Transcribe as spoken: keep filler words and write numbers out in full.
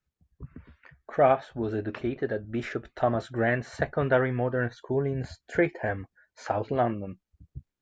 Crofts was educated at Bishop Thomas Grant's Secondary Modern School in Streatham, south London.